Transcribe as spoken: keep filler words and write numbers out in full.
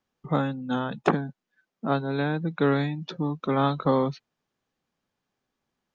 One night, and led Green to Glencoe's.